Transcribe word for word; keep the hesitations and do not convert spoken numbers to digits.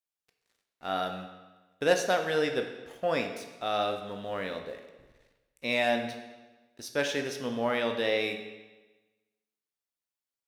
Um, but that's not really the point of Memorial Day. And especially this Memorial Day